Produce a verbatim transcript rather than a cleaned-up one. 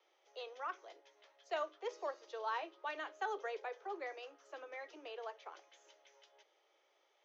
in Rockland. So this fourth of July, why not celebrate by programming some American-made electronics?